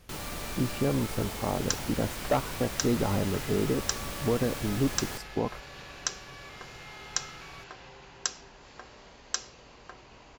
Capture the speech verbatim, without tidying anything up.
Die Firmenzentrale, die das Dach der Pflegeheime bildet, wurde in Ludwigsburg